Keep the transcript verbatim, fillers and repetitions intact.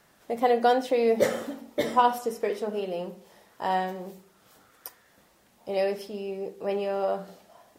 we've kind of gone through the path to spiritual healing. Um, you know, if you, when you're